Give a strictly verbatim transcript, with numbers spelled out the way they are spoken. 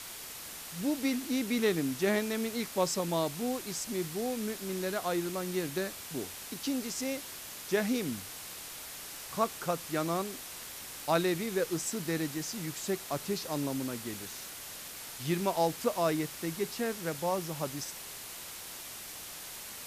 Bu bilgiyi bilelim. Cehennemin ilk basamağı bu, ismi bu, müminlere ayrılan yer de bu. İkincisi cehim. Kat kat yanan, alevi ve ısı derecesi yüksek ateş anlamına gelir. yirmi altı ayette geçer ve bazı hadis